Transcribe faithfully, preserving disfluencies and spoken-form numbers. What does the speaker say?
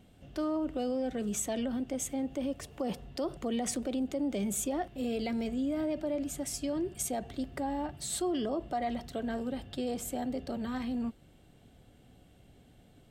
Luego de revisar los antecedentes expuestos por la superintendencia, eh, la medida de paralización se aplica solo para las tronaduras que sean detonadas en un